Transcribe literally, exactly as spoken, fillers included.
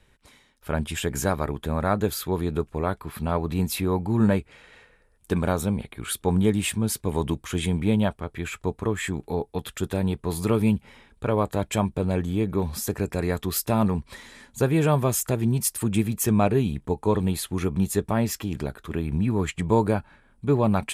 Franciszek zawarł tę radę w słowie do Polaków na audiencji ogólnej. Tym razem, jak już wspomnieliśmy, z powodu przeziębienia papież poprosił o odczytanie pozdrowień prałata Ciampanelliego z sekretariatu stanu. Zawierzam was stawiennictwu dziewicy Maryi, pokornej służebnicy pańskiej, dla której miłość Boga była naczelna.